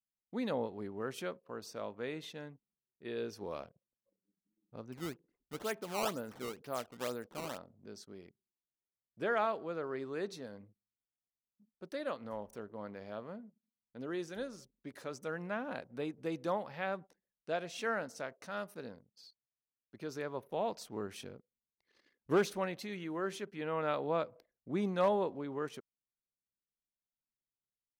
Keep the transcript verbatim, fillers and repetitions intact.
We know what we worship, for salvation is what? Of the Jews. Look like the Mormons who talked to Brother Tom this week. They're out with a religion, but they don't know if they're going to heaven. And the reason is because they're not. They, they don't have that assurance, that confidence, because they have a false worship. Verse twenty-two, you worship, you know not what. We know what we worship.